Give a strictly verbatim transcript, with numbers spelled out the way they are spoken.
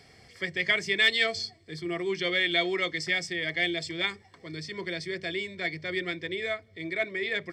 Festejar cien años, es un orgullo ver el laburo que se hace acá en la ciudad. Cuando decimos que la ciudad está linda, que está bien mantenida, en gran medida es porque